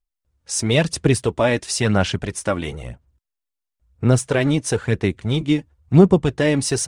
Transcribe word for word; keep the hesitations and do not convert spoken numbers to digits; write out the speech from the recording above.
Смерть приступает все наши представления. На страницах этой книги мы попытаемся